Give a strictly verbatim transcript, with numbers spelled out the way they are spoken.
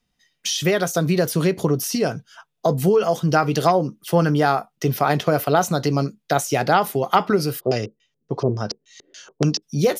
schwer, das dann wieder zu reproduzieren. Obwohl auch ein David Raum vor einem Jahr den Verein teuer verlassen hat, den man das Jahr davor ablösefrei bekommen hat. Und jetzt